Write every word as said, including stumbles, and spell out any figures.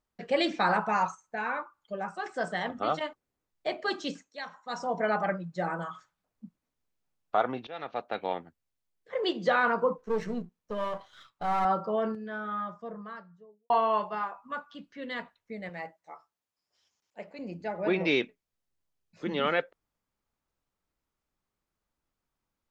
perché lei fa la pasta con la salsa semplice uh-huh. e poi ci schiaffa sopra la parmigiana. Parmigiana fatta come? Parmigiana col prosciutto, uh, con uh, formaggio, uova, ma chi più ne ha più ne metta. E quindi già quello... Quindi, quindi non è